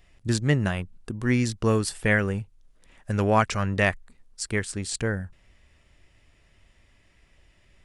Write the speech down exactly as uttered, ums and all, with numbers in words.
It is midnight, the breeze blows fairly, and the watch on deck scarcely stir.